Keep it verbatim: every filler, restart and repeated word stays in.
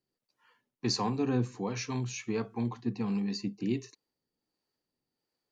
Besondere Forschungsschwerpunkte der Universität